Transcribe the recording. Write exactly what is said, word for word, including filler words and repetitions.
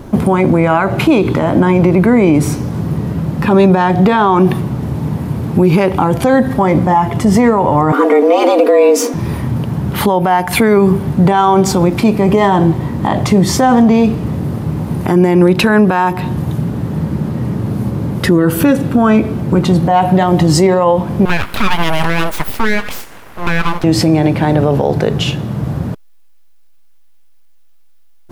point we are peaked at ninety degrees. Coming back down, we hit our third point back to zero, or one hundred eighty degrees. Flow back through, down, so we peak again at two seventy, and then return back to our fifth point, which is back down to zero, not putting any lines of flux, not inducing any kind of a voltage.